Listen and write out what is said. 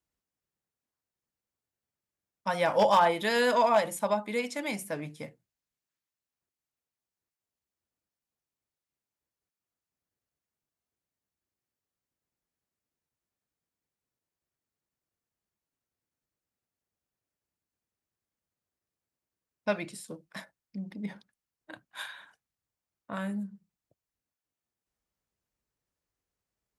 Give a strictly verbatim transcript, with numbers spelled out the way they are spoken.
Ha, ya o ayrı, o ayrı. Sabah bira içemeyiz tabii ki. Tabii ki su. Biliyorum. Aynen.